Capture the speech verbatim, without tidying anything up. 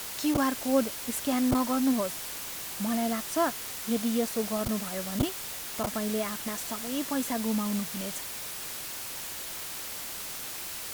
QR code scan नगर्नुहोस्। मलाई लाग्छ यदि यसो गर्नुभयो भने तपाईँले आफ्ना सबै पैसा गुमाउनुहुनेछ।